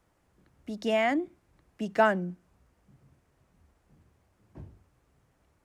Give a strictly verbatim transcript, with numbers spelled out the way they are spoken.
began, begun.